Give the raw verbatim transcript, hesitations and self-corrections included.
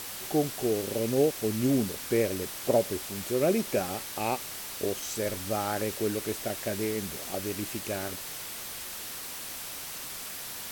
concorrono, ognuno per le proprie funzionalità, a osservare quello che sta accadendo, a verificare